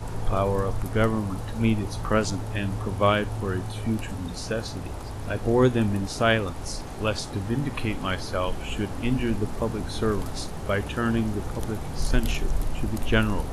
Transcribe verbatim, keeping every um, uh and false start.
power of the government to meet its present and provide for its future necessities. I bore them in silence, lest to vindicate myself should injure the public service by turning the public censure to the general.